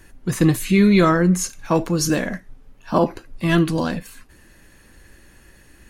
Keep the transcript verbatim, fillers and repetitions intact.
Within a few yards, help was there. Help and life.